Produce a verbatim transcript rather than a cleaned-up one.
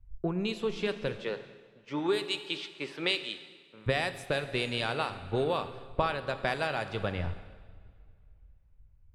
उन्नीस सौ छिहत्तर च जुए दी किश किस्में गी वैध स्तर देने आह्ला गोवा भारत दा पैह्ला राज्य बनेआ।